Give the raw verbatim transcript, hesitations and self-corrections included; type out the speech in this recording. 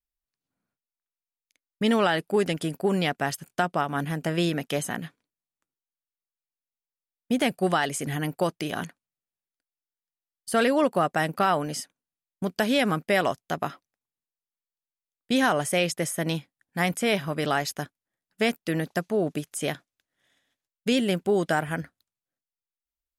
Minulla oli kuitenkin kunnia päästä tapaamaan häntä viime kesänä. Miten kuvailisin hänen kotiaan? Se oli ulkoapäin kaunis, mutta hieman pelottava. Pihalla seistessäni näin tsehovilaista, vettynyttä puupitsiä, villin puutarhan,